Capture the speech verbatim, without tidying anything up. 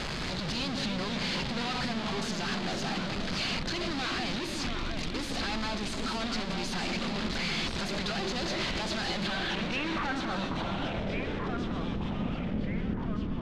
Die Empfehlung können große Sachen da sein. Trick Nummer eins ist einmal das Content Recycling. Das bedeutet, dass man einfach den Content